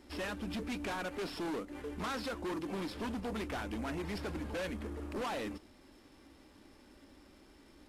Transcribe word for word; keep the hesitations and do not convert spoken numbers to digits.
certo de picar a pessoa. Mas, de acordo com um estudo publicado em uma revista britânica, o Aedes